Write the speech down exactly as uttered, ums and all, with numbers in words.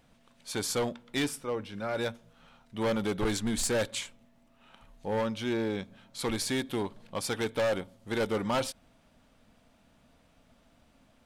sessão extraordinária do ano de dois mil e sete, onde solicito ao secretário, vereador Márcio,